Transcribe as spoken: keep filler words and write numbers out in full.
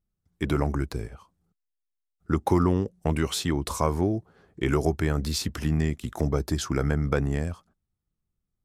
et de l'Angleterre. Le colon endurci aux travaux et l'Européen discipliné qui combattait sous la même bannière